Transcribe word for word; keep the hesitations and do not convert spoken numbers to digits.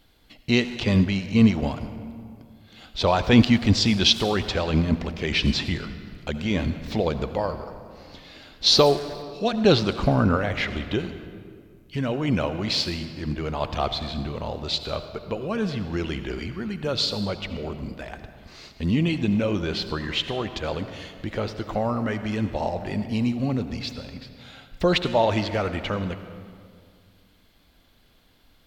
It can be anyone. So I think you can see the storytelling implications here. Again, Floyd the barber. So what does the coroner actually do? You know, we know, we see him doing autopsies and doing all this stuff, but, but what does he really do? He really does so much more than that. And you need to know this for your storytelling, because the coroner may be involved in any one of these things. First of all, he's got to determine the